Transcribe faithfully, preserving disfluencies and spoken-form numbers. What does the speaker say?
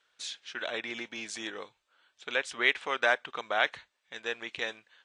should ideally be zero. So let's wait for that to come back, and then we can